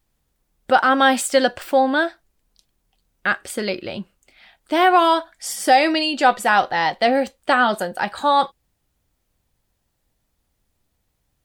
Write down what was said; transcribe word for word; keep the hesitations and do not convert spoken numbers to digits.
But am I still a performer? Absolutely. There are so many jobs out there. There are thousands. I can't